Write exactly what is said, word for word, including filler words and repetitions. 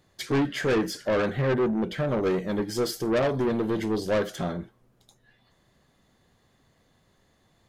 Discrete traits are inherited maternally and exist throughout the individual's lifetime.